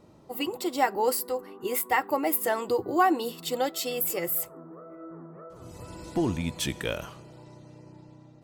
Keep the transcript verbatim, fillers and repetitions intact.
vinte de agosto está começando o Amirte Notícias. Política.